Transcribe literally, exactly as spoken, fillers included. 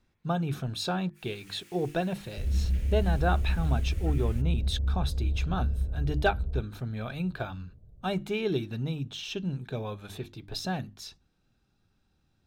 money from side gigs or benefits, then add up how much all your needs cost each month and deduct them from your income. Ideally, the needs shouldn't go over fifty percent.